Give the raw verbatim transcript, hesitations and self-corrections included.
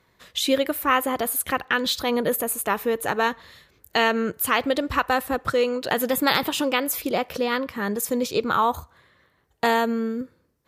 schwierige Phase hat, dass es gerade anstrengend ist, dass es dafür jetzt aber ähm, Zeit mit dem Papa verbringt. Also, dass man einfach schon ganz viel erklären kann. Das finde ich eben auch ähm,